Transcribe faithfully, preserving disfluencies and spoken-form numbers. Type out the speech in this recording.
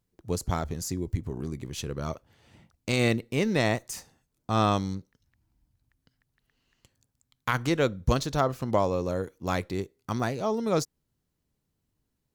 what's popping, see what people really give a shit about. And in that, um, I get a bunch of topics from Baller Alert, liked it. I'm like, oh, let me go.